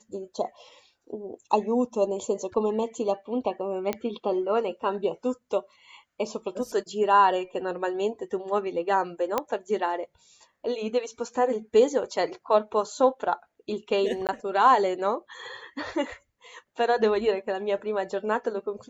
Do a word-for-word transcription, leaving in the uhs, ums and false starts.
cioè, mh, aiuto, nel senso come metti la punta, come metti il tallone, cambia tutto. E soprattutto girare, che normalmente tu muovi le gambe, no? Per girare. Lì devi spostare il peso, cioè il corpo sopra, il che è innaturale, no? Però devo dire che la mia prima giornata l'ho conclusa